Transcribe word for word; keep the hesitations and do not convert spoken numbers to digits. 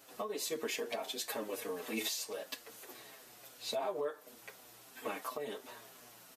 All these Super Sure pouches come with a relief slit. So I work my clamp